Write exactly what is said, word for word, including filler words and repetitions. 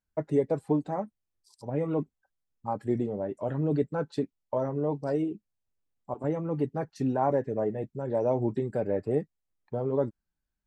Theatre full था। और भाई हम लोग, हाँ थ्री डी में भाई, और हम लोग इतना चिल और हम लोग भाई और भाई हम लोग इतना चिल्ला रहे थे भाई ना, इतना ज्यादा हूटिंग कर रहे थे कि हम लोग का